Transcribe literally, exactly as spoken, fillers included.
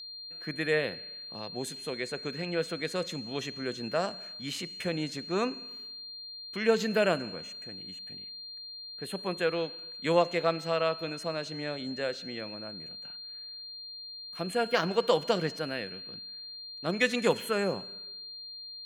그들의 모습 속에서, 그 행렬 속에서 지금 무엇이 불려진다? 이 시편이 지금 불려진다라는 거예요. 시편이, 이 시편이. 그래서 첫 번째로 여호와께 감사하라, 그는 선하시며 인자하심이 영원하미로다. 감사할 게 아무것도 없다 그랬잖아요, 여러분. 남겨진 게 없어요.